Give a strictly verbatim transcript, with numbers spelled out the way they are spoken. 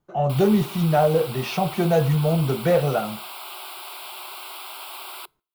en demi-finale des Championnats du monde de Berlin.